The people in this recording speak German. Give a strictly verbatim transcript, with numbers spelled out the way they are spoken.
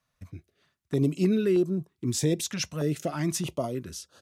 Denn im Innenleben, im Selbstgespräch vereint sich beides.